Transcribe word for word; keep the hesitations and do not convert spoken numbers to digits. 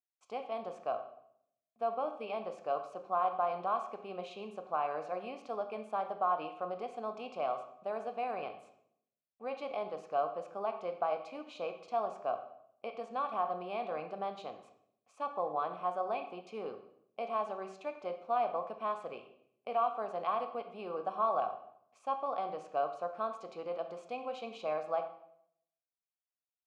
Stiff endoscope. Though both the endoscopes supplied by endoscopy machine suppliers are used to look inside the body for medicinal details, there is a variance. Rigid endoscope is collected by a tube-shaped telescope. It does not have a meandering dimensions. Supple one has a lengthy tube. It has a restricted pliable capacity. It offers an adequate view of the hollow. Supple endoscopes are constituted of distinguishing shares like